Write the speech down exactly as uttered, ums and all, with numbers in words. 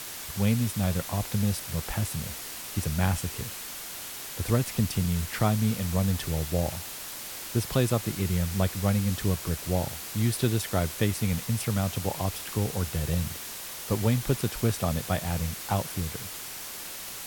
Dwayne is neither optimist nor pessimist. He's a masochist. The threats continue, try me and run into a wall. This plays off the idiom like running into a brick wall, used to describe facing an insurmountable obstacle or dead end. But Wayne puts a twist on it by adding outfielder.